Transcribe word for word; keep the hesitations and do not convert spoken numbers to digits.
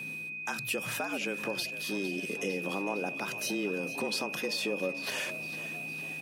Arthur Farge pour ce qui est vraiment la partie euh, concentrée sur euh,